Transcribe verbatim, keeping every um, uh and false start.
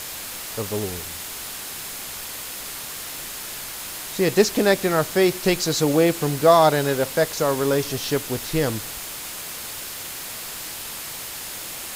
of the Lord. See, a disconnect in our faith takes us away from God, and it affects our relationship with Him.